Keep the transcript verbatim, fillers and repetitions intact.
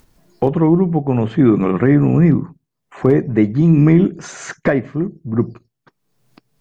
Otro grupo conocido en el Reino Unido fue The Jim Mill Skiffle Group.